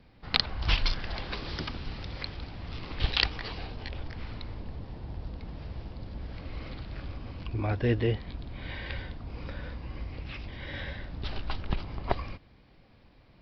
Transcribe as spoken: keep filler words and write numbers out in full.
Madede.